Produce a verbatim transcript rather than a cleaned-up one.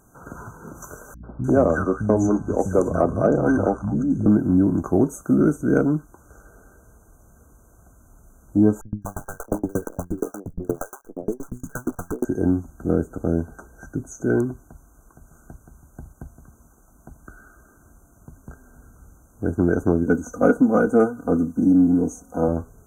Ja, das schauen wir uns die Aufgabe A drei an. Auch die soll mit Newton Codes gelöst werden. Hier für n gleich drei Stützstellen. Rechnen wir erstmal wieder die Streifenbreite, also b minus a